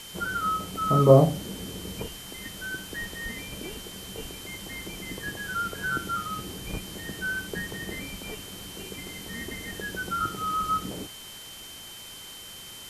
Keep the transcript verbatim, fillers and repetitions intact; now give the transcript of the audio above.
삼 번.